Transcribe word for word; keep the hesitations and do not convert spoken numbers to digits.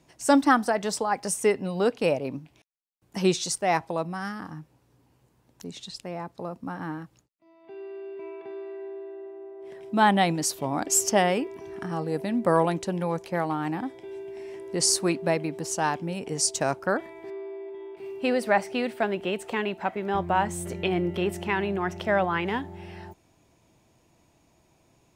Sometimes I just like to sit and look at him. He's just the apple of my eye. He's just the apple of my eye. My name is Florence Tate. I live in Burlington, North Carolina. This sweet baby beside me is Tucker. He was rescued from the Gates County Puppy Mill bust in Gates County, North Carolina.